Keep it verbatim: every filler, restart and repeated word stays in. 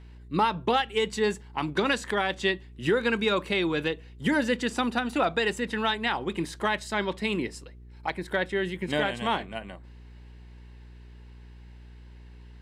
My butt itches, I'm gonna scratch it, you're gonna be okay with it. Yours itches sometimes too, I bet it's itching right now. We can scratch simultaneously. I can scratch yours, you can no, scratch no, no, mine. No, no, no.